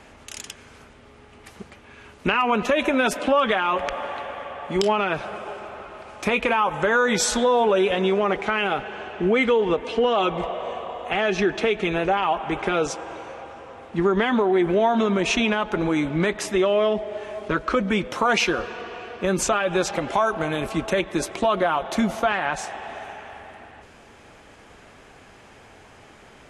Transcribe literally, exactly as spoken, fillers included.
Now, when taking this plug out, you want to take it out very slowly, and you want to kind of wiggle the plug as you're taking it out, because you remember we warm the machine up and we mix the oil. There could be pressure inside this compartment, and if you take this plug out too fast,